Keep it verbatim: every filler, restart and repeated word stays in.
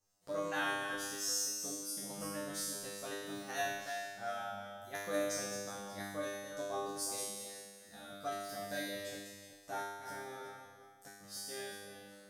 porovnání s tou s tím ohromným množstvím kvalitních her, uh, jako je Cyberpunk, jako je jako Baldur's Gate, uh, kvalitní tak, uh, tak prostě